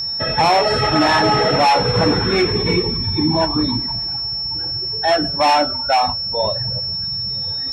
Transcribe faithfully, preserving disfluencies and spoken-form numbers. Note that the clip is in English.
Horseman was completely immobile, as was the boy.